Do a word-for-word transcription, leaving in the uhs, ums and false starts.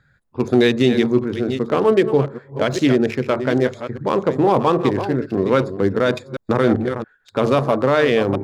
Собственно говоря, деньги выплеснулись в экономику, осели на счетах коммерческих банков, ну а банки решили, что называется, поиграть на рынке, сказав аграриям: